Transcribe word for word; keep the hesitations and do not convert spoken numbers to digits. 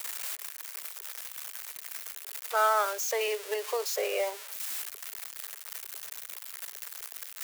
हाँ, सही बिल्कुल सही है।